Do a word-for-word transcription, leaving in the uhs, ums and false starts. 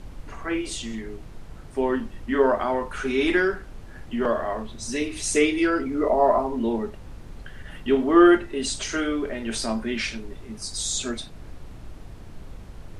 praise you, for you are our Creator, you are our Savior, you are our Lord. Your word is true and your salvation is certain.